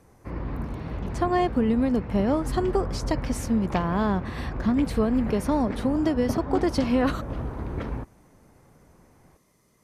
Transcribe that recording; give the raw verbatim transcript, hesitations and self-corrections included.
청하의 볼륨을 높여요. 삼 부 시작했습니다. 강주원님께서 좋은데 왜 석고대제 해요?